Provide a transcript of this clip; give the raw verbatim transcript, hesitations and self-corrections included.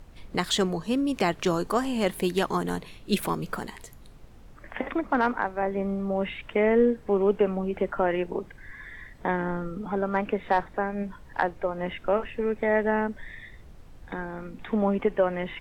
نقش مهمی در جایگاه حرفه‌ای آنان ایفا می‌کند. فکر می‌کنم اولین مشکل ورود به محیط کاری بود. حالا من که شخصا از دانشگاه شروع کردم، تو محیط دانشگاه